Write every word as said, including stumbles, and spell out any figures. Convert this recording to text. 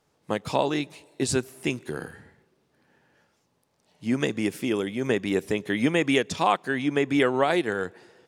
My colleague is a thinker. You may be a feeler, you may be a thinker, you may be a talker, you may be a writer,